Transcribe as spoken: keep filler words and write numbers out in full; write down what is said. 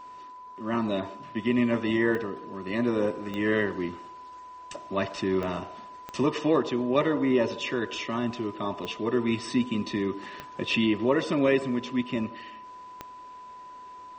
Around the beginning of the year or the end of the, the year, we like to uh, to look forward to what are we as a church trying to accomplish? What are we seeking to achieve? What are some ways in which we can